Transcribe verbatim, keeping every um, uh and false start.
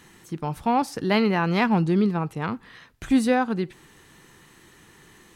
En France, l'année dernière, en deux mille vingt et un, plusieurs députés